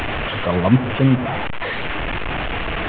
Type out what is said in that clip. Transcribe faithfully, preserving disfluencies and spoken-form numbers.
Took a lump in back.